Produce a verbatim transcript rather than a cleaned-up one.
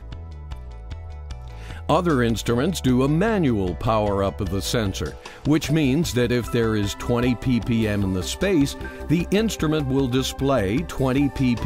Other instruments do a manual power-up of the sensor, which means that if there is twenty p p m in the space, the instrument will display twenty p p m